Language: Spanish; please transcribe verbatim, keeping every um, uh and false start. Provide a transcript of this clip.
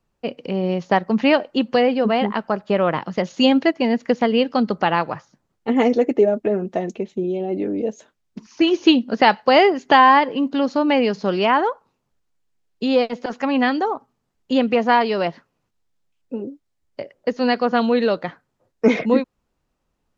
eh, estar con frío y puede llover Ujú. a cualquier hora. O sea, siempre tienes que salir con tu paraguas. Ajá, es lo que te iba a preguntar, que si era lluvioso. Sí, sí, o sea, puede estar incluso medio soleado y estás caminando y empieza a llover. Mm. Es una cosa muy loca. Muy.